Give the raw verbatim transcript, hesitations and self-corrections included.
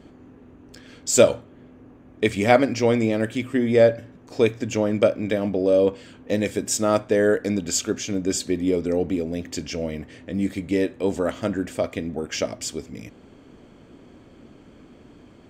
So, if you haven't joined the Anarchy Crew yet, click the join button down below, and if it's not there, in the description of this video there will be a link to join, and you could get over a hundred fucking workshops with me.